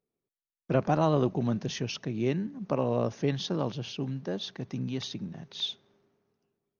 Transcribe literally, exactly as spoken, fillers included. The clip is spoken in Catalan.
Prepara la documentació escaient per a la defensa dels assumptes que tingui assignats.